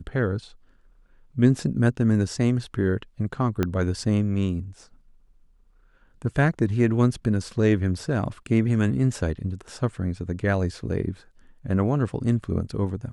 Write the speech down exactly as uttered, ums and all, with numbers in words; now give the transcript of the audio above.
Paris, Vincent met them in the same spirit and conquered by the same means. The fact that he had once been a slave himself gave him an insight into the sufferings of the galley slaves and a wonderful influence over them.